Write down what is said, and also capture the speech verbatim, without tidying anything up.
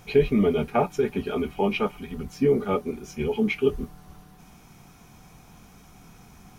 Kirchenmänner tatsächlich eine freundschaftliche Beziehung hatten, ist jedoch umstritten.